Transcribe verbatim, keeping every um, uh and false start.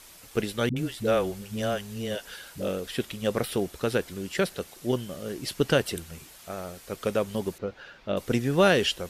признаюсь, да, у меня не, э, все-таки не образцово-показательный участок, он э, испытательный. А так, когда много э, прививаешь, там,